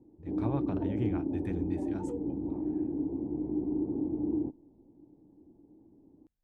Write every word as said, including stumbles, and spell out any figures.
で川から湯気が出てるんですよ、あそこ。